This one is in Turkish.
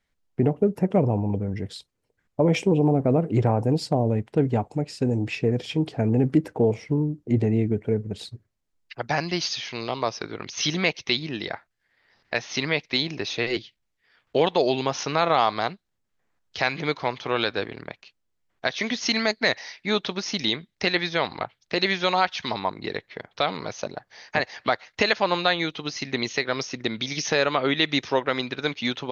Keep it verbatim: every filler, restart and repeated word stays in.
Bir noktada tekrardan buna döneceksin. Ama işte o zamana kadar iradeni sağlayıp da yapmak istediğin bir şeyler için kendini bir tık olsun ileriye götürebilirsin. Ha, ben de işte şundan bahsediyorum. Silmek değil ya. Ya silmek değil de şey. Orada olmasına rağmen kendimi kontrol edebilmek. Ya çünkü silmek ne? YouTube'u sileyim, televizyon var. Televizyonu açmamam gerekiyor. Tamam mı mesela? Hani bak telefonumdan YouTube'u sildim, Instagram'ı sildim, bilgisayarıma öyle bir program indirdim ki YouTube'u